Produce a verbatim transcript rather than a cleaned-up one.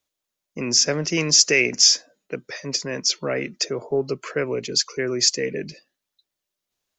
In seventeen states, the petent's right to hold the privilege is clearly stated.